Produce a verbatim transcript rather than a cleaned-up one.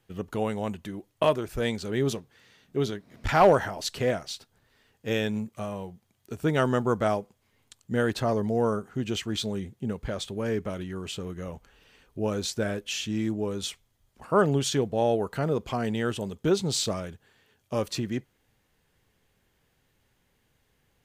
ended up going on to do other things. I mean, it was a, it was a powerhouse cast. And uh, the thing I remember about Mary Tyler Moore, who just recently, you know, passed away about a year or so ago, was that she was, her and Lucille Ball were kind of the pioneers on the business side of T V.